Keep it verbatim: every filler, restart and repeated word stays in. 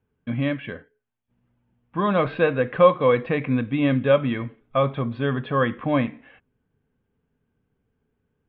New Hampshire. Bruno said that Coco had taken the B M W out to Observatory Point